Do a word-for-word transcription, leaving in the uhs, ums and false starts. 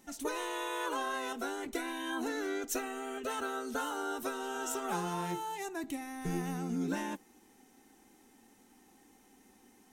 Well, I am the gal who turned out a lover's right. I am the gal who left